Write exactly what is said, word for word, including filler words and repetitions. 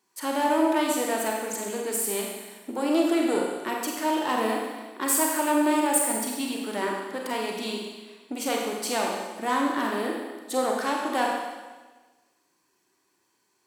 सादारन रायजो राजाफोरजों लोगोसे बयनिख्रुइबो आथिखाल आरो आसा खालामनाय राजखान्थिगिरिफोरा फोथायो दि बिसायख'थियाव रां आरो जर'खा हुदा